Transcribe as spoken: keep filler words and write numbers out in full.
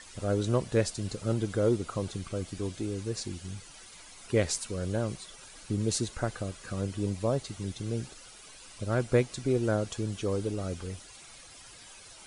But I was not destined to undergo the contemplated ordeal this evening. Guests were announced, whom Missus Packard kindly invited me to meet, but I begged to be allowed to enjoy the library.